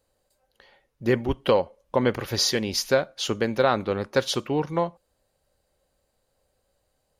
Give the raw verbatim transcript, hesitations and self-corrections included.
Debuttò come professionista subentrando nel terzo turno